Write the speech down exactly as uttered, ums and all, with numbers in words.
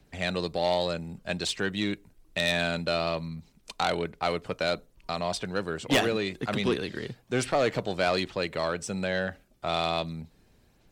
handle the ball and, and distribute. And um, I would I would put that on Austin Rivers. Or yeah, really, I completely mean, agree. There's probably a couple value play guards in there. Um,